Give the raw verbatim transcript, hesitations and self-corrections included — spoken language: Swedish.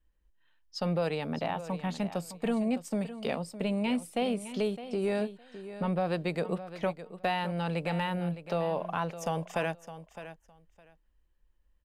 som börjar med det, som kanske inte har sprungit så mycket. Och springa i sig sliter ju. Man behöver bygga upp kroppen och ligament och allt sånt för att